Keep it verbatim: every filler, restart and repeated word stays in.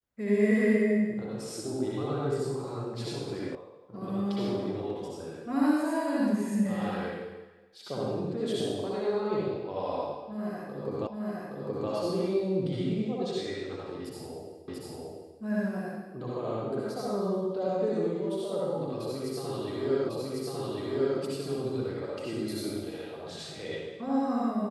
へえ。なんかすごく未だにその感触というか、まだ記憶に残ってますね。ああ、そうなんですね。はい。しかも運転手もお金がないのか、はい。なんかがなんかガソリンギリギリまでしか入れてなくて、いつもいつも。はいはい。だからお客さんが乗ってある程度移動したら、今度ガソリンスタンドでようやくガソリンスタンドでようやく必要な分だけが給油するみたいな感じで。ああ。